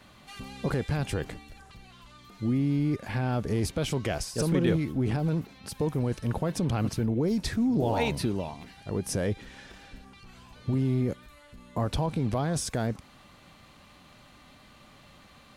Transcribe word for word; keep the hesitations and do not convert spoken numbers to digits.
Okay, Patrick. We have a special guest. Yes, Somebody we, do. we haven't spoken with in quite some time. It's been way too long. Way too long. I would say. We are talking via Skype